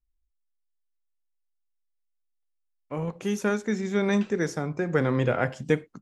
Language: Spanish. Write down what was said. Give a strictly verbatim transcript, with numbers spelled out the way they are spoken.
Ok, sabes que sí suena interesante. Bueno, mira, aquí te,